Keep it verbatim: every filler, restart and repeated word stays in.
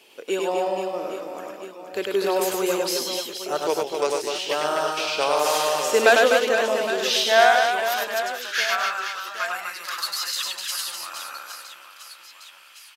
errants, euh, quelques-uns en fourrière aussi. Ah, toi, pour toi, c'est chiens, chats... C'est majoritairement de chiens.